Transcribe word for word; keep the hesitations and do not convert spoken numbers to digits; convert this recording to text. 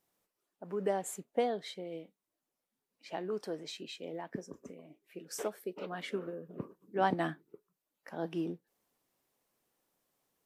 הבודה סיפר ששאלו אותו איזושהי שאלה כזאת פילוסופית או משהו ולא ענה כרגיל.